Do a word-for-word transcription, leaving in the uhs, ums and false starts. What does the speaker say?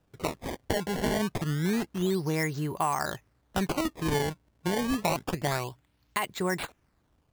I began to meet you where you are and take you where you want to go. At George